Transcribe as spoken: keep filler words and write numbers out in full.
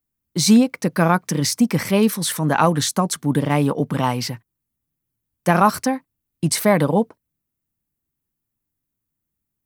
zie ik de karakteristieke gevels van de oude stadsboerderijen oprijzen. Daarachter, iets verderop,